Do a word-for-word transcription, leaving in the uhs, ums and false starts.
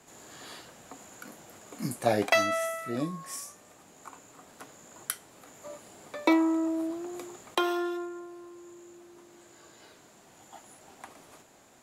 tighten strings.